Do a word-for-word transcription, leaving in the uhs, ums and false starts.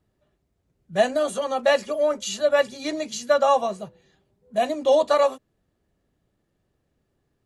Benden sonra belki on kişi de belki yirmi kişi de daha fazla. Benim doğu tarafı